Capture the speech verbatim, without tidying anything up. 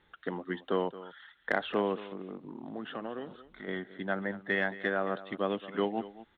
que hemos visto casos muy sonoros que finalmente han quedado archivados y luego